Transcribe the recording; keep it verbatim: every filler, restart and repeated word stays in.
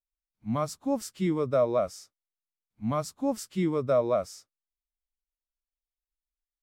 Московский водолаз. Московский водолаз.